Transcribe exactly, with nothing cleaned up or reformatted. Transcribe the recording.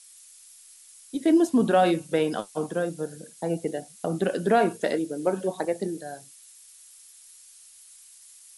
في فيلم اسمه درايف باين او درايفر، حاجه كده، او در- درايف تقريبا، برضو حاجات ال...